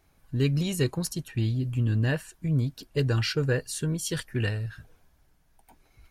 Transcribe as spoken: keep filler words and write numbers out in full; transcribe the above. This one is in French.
L'église est constituée d'une nef unique et d'un chevet semi-circulaire.